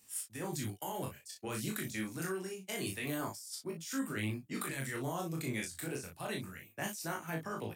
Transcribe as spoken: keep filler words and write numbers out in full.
They'll do all of it, while you can do literally anything else. With TruGreen, you could have your lawn looking as good as a putting green. That's not hyperbole.